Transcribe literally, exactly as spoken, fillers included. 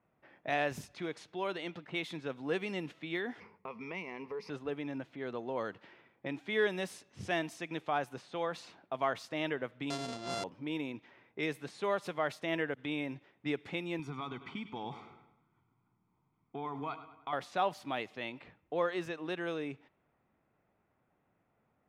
as to explore the implications of living in fear of man versus living in the fear of the Lord. And fear in this sense signifies the source of our standard of being in the world, meaning it is the source of our standard of being the opinions of other people or what ourselves might think, or is it literally